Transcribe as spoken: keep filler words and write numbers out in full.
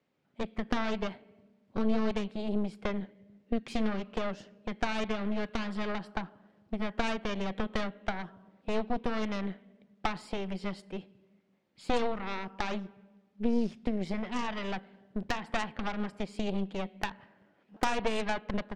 että taide on joidenkin ihmisten yksinoikeus ja taide on jotain sellaista, mitä taiteilija toteuttaa ja joku toinen passiivisesti seuraa tai viihtyy sen äärellä. Me päästään ehkä varmasti siihenkin, että taide ei välttämättä